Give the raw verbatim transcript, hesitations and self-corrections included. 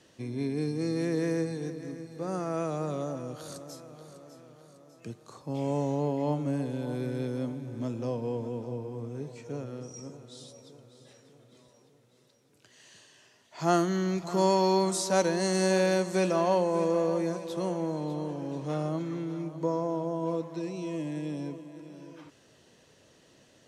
بدبخت به کام ملائکه است، هم کوثر ولایت و هم باده